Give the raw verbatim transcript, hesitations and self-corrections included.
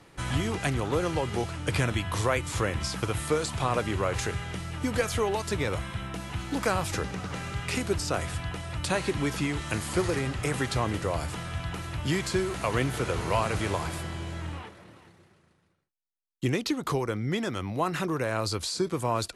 You and your learner logbook are going to be great friends for the first part of your road trip. You'll go through a lot together. Look after it. Keep it safe. Take it with you and fill it in every time you drive. You two are in for the ride of your life. You need to record a minimum one hundred hours of supervised